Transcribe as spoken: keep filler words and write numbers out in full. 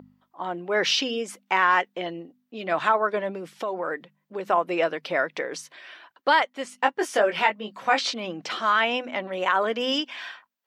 on where she's at and, you know, how we're going to move forward with all the other characters. But this episode had me questioning time and reality.